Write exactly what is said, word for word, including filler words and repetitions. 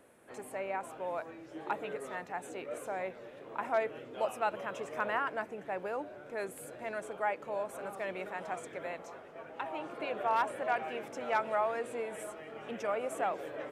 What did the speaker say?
To see our sport, I think it's fantastic. So I hope lots of other countries come out, and I think they will, because Penrith's a great course and it's going to be a fantastic event. I think the advice that I'd give to young rowers is enjoy yourself.